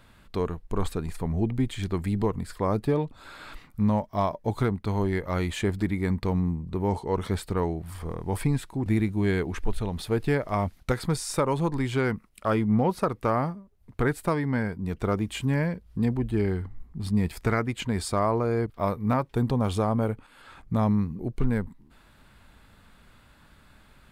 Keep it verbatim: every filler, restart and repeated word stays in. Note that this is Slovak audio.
prostredníctvom hudby, čiže to výborný skladateľ. No a okrem toho je aj šéf-dirigentom dvoch orchestrov vo Fínsku, diriguje už po celom svete a tak sme sa rozhodli, že aj Mozarta predstavíme netradične, nebude znieť v tradičnej sále a na tento náš zámer nám úplne